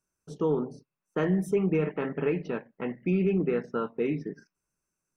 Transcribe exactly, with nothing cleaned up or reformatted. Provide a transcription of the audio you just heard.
stones, sensing their temperature and feeling their surfaces.